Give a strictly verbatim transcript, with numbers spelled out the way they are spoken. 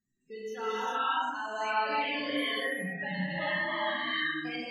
Good job. I like it.